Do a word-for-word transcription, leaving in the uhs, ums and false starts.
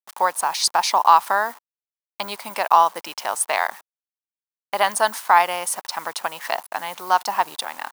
forward slash special offer, and you can get all the details there. It ends on Friday, September twenty-fifth, and I'd love to have you join us.